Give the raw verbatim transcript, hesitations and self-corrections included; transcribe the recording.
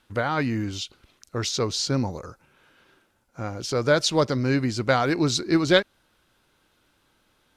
values are so similar. Uh, so that's what the movie's about. It was, it was,